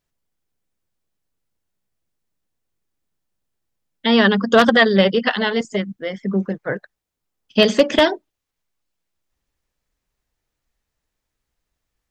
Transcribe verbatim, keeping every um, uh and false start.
ايوه، انا كنت واخده الديتا اناليسيس في جوجل برضه. هي الفكره.